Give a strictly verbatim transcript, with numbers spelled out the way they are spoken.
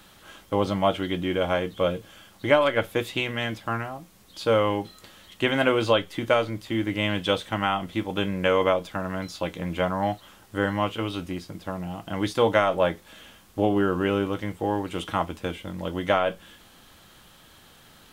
there wasn't much we could do to hype, but we got like a fifteen man turnout. So given that it was like two thousand two, the game had just come out and people didn't know about tournaments like in general very much, it was a decent turnout. And we still got like what we were really looking for, which was competition. Like we got